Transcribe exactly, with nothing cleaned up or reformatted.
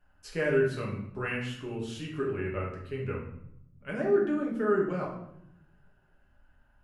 scattered some branch schools secretly about the kingdom, and they were doing very well.